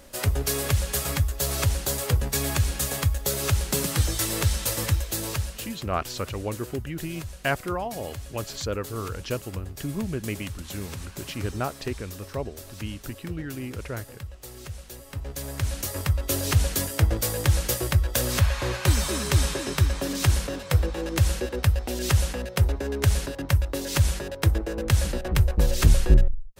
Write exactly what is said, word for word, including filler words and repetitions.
"She's not such a wonderful beauty, after all," once said of her a gentleman to whom it may be presumed that she had not taken the trouble to be peculiarly attractive.